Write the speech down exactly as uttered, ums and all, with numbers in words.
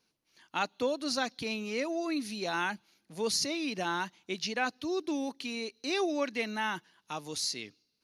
A todos a quem eu o enviar, você irá e dirá tudo o que eu ordenar a você.